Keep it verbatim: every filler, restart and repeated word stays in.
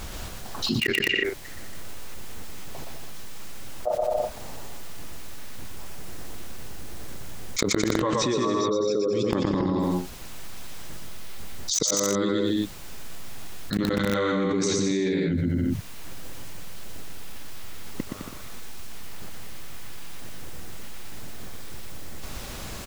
Ça fait partie, ça va vite maintenant. Ça va vite. On a bossé.